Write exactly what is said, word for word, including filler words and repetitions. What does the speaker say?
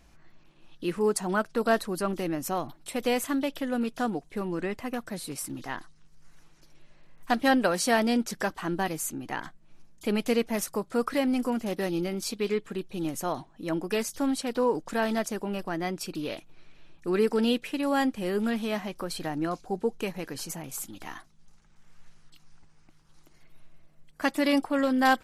이후 정확도가 조정되면서 최대 삼백 킬로미터 목표물을 타격할 수 있습니다. 한편 러시아는 즉각 반발했습니다. 드미트리 페스코프 크렘린궁 대변인은 십일 일 브리핑에서 영국의 스톰 섀도우 우크라이나 제공에 관한 질의에 우리 군이 필요한 대응을 해야 할 것이라며 보복 계획을 시사했습니다. 카트린 콜론나